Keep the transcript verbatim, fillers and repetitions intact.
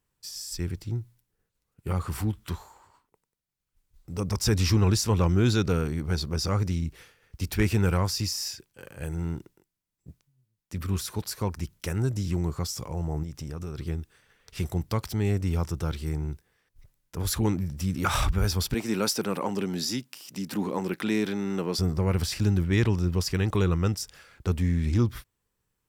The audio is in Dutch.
zeventien. Ja, gevoeld toch... Dat, dat zei die journalist van La Meuse. Dat, wij, wij zagen die, die twee generaties en die broers Schotschalk, die kenden die jonge gasten allemaal niet. Die hadden er geen, geen contact mee, die hadden daar geen... Dat was gewoon, die, ja, bij wijze van spreken, die luisterden naar andere muziek, die droegen andere kleren, dat, was een, dat waren verschillende werelden. Er was geen enkel element dat u hielp